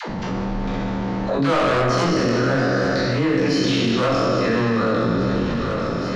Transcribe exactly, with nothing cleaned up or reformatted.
Куда обратиться две тысячи двадцать первом году?